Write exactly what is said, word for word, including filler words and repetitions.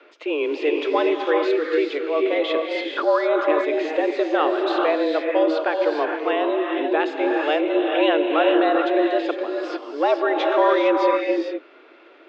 Teams in twenty-three strategic locations. Corient has extensive knowledge spanning the full spectrum of planning, investing, lending, and money management disciplines. Leverage Corient's